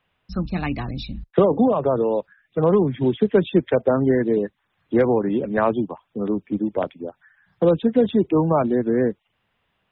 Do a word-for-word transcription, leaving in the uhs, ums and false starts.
ဆုံးဖြတ်လိုက်တာလဲရှင်။ဆိုတော့အခုကတော့ကျွန်တော်တို့ဟိုရှစ်ဆယ့်ရှစ်ဖြတ်တန်းခဲ့တဲ့ရဲဘော်တွေအများစုပါကျွန်တော်တို့ပြည်သူ့ပါတီကအဲ့တော့ရှစ်ဆယ့်ရှစ်တုန်းကလည်းပဲ